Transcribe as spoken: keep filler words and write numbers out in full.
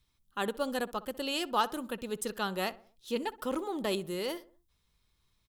அடுப்பங்கர பக்கத்திலேயே பாத்ரூம் கட்டி வச்சிருக்காங்க. என்ன கருமம்டா இது?